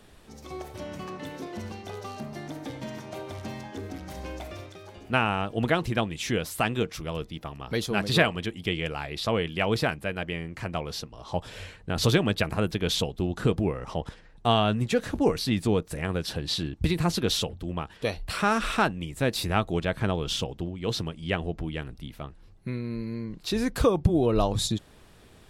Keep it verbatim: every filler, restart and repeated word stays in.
那我们刚刚提到你去了三个主要的地方嘛，没错。那接下来我们就一个一个来稍微聊一下你在那边看到了什么。好，那首先我们讲它的这个首都喀布尔。好，呃，你觉得喀布尔是一座怎样的城市？毕竟它是个首都嘛。对。它和你在其他国家看到的首都有什么一样或不一样的地方？嗯，其实喀布尔老师，